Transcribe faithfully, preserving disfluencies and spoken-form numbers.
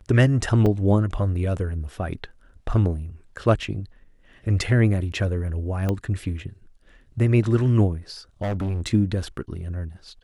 The men tumbled one upon the other in the fight, pummeling, clutching, and tearing at each other in a wild confusion. They made little noise, all being too desperately in earnest.